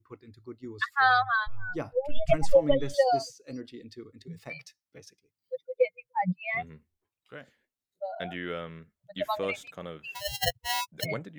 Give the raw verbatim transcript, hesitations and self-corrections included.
put into good use for uh, yeah transforming this this energy into into effect basically. Mm-hmm. Great. And you um you first kind of when did you